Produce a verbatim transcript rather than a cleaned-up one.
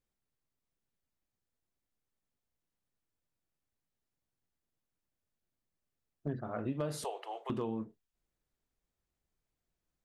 为啥？一般首都不都